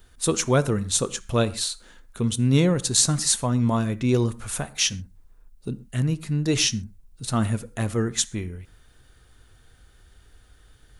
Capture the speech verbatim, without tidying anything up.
Such weather in such a place comes nearer to satisfying my ideal of perfection than any condition that I have ever experienced.